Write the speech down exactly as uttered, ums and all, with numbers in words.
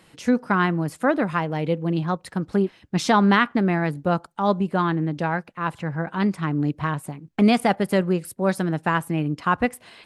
True crime was further highlighted when he helped complete Michelle McNamara's book, I'll Be Gone in the Dark, after her untimely passing. In this episode, we explore some of the fascinating topics